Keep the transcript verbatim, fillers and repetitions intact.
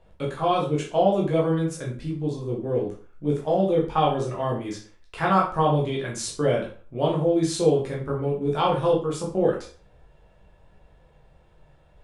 a cause which all the governments and peoples of the world, with all their powers and armies, cannot promulgate and spread, one holy soul can promote without help or support.